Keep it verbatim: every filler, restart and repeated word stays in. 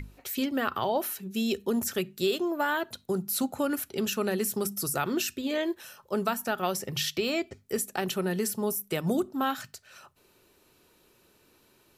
vielmehr auf, wie unsere Gegenwart und Zukunft im Journalismus zusammenspielen. Und was daraus entsteht, ist ein Journalismus, der Mut macht.